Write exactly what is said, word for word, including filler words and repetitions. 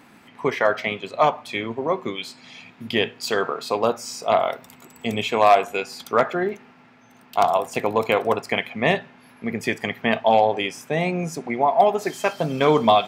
push our changes up to Heroku's Git server. So let's uh, initialize this directory. Uh, let's take a look at what it's going to commit. We can see it's going to commit all these things. We want all this except the node module.